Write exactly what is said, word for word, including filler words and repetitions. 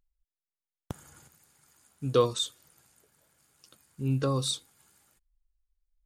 dos, dos.